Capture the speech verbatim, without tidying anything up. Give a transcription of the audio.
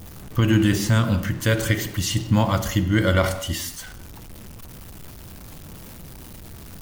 Peu de dessins ont pu être explicitement attribués à l'artiste.